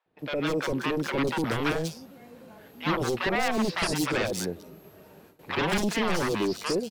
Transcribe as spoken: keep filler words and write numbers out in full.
internal complaint committee भंग है क्यों हुक्मरान शादी करा दे गृहमंत्री हैं वो देश के